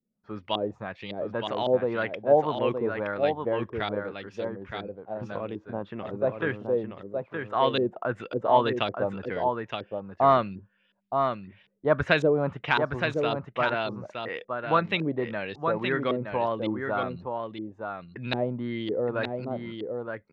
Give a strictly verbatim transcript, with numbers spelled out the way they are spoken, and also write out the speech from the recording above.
So it's body snatching. Yeah, that's all they like. All the locals there, like very proud of it. Like very proud of it. Body snatching. It's like there's all they. It's all they talk about in the tour. All they talk about in the tour. Um, um. Yeah, besides that we went to castles. Yeah, besides that we went to castles and stuff. But one thing we did notice. One thing we were going to all these. We were going to all these um ninety or like ninety or like.